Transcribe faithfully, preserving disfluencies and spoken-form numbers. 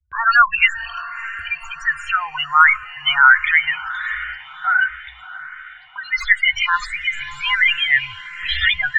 I don't know, because it's, it's a throwaway line, and they are kind of, uh, when Mister Fantastic is examining him, we find out that